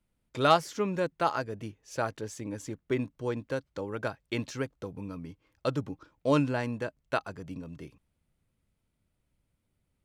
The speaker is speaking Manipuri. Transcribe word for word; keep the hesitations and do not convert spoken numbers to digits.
ꯀ꯭ꯂꯥꯁꯔꯨꯝꯗ ꯇꯥꯛꯑꯒꯗꯤ ꯁꯥꯇ꯭ꯔꯁꯤꯡ ꯑꯁꯤ ꯄꯤꯟꯄꯣꯏꯟꯠꯇ ꯇꯧꯔꯒ ꯏꯟꯇꯔꯦꯛ ꯇꯧꯕ ꯉꯝꯃꯤ꯫ ꯑꯗꯨꯕꯨ ꯑꯣꯟꯂꯥꯏꯟꯗ ꯇꯥꯛꯑꯒꯗꯤ ꯉꯝꯗꯦ꯫